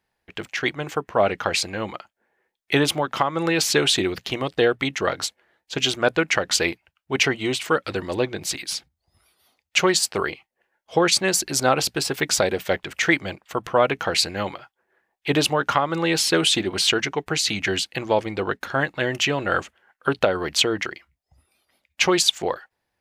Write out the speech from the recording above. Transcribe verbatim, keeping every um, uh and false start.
of treatment for parotid carcinoma. It is more commonly associated with chemotherapy drugs such as methotrexate, which are used for other malignancies. Choice three. Hoarseness is not a specific side effect of treatment for parotid carcinoma. It is more commonly associated with surgical procedures involving the recurrent laryngeal nerve or thyroid surgery. Choice four.